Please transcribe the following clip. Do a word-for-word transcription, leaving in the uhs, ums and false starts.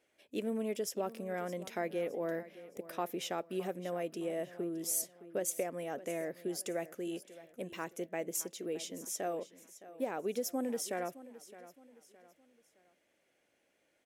Even when you're just walking around in Target or the coffee shop, you have no idea who's who has family out there who's directly impacted by the situation. So, yeah, we just wanted to start off.